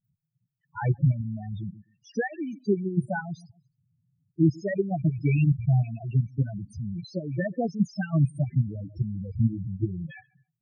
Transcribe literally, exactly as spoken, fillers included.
I can't imagine. Strategy to me, Faust, is setting up a game plan against another team. So that doesn't sound fucking right to me that he would be doing that.